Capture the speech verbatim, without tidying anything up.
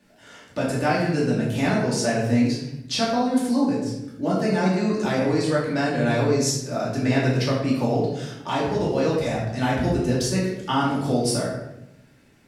But to dive into the mechanical side of things, check all your fluids. One thing I do, I always recommend, and I always uh, demand that the truck be cold. I pull the oil cap and I pull the dipstick on cold start.